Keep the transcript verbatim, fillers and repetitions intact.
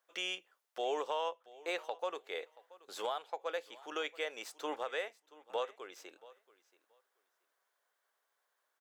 পৌঢ় এই সকলোকে জোৱানসকলে শিশুলৈকে নিষ্ঠুৰভাৱে বধ কৰিছিল।